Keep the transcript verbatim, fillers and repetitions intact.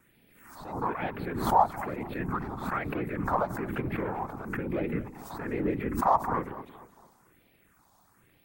Single-axis SWAT agent, frankly and collective control, completed, semi-rigid corporate.